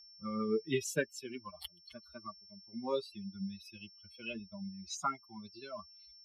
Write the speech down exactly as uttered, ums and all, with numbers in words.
Euh, et cette série, voilà, elle est très très importante pour moi. C'est une de mes séries préférées. Elle est dans mes cinq, on va dire.